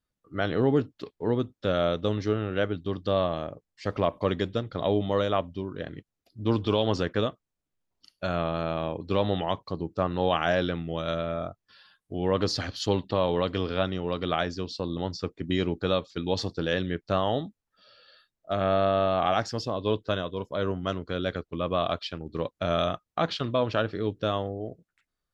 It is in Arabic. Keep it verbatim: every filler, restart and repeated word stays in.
يعني روبرت روبرت آه، داون جونيور لعب الدور ده بشكل عبقري جدا. كان اول مره يلعب دور، يعني دور دراما زي كده. آه دراما معقد وبتاع، ان هو عالم و... وراجل صاحب سلطة وراجل غني وراجل عايز يوصل لمنصب كبير وكده في الوسط العلمي بتاعهم. آه على عكس مثلا ادواره التانية، ادواره في ايرون مان وكده اللي هي كانت كلها بقى اكشن ودرا آه اكشن بقى ومش عارف ايه وبتاع.